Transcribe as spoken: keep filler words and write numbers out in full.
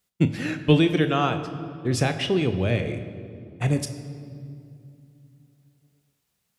Believe it or not, there's actually a way, and it's